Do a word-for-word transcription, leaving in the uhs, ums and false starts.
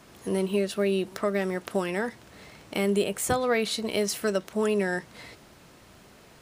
And then here's where you program your pointer. And the acceleration is for the pointer